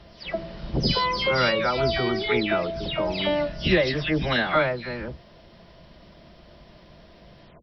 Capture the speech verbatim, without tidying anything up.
All right, I was doing three notes. So yeah, just three point out. All right,